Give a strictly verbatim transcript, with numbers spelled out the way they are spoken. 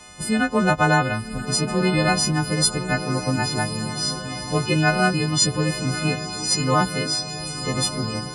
Funciona con la palabra, porque se puede llorar sin hacer espectáculo con las lágrimas. Porque en la radio no se puede fingir. Si lo haces, te descubren.